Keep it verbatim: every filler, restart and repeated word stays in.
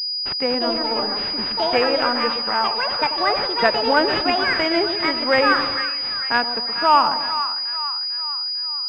Stayed on the course. He stayed on this route. That once he finished his race at the cross,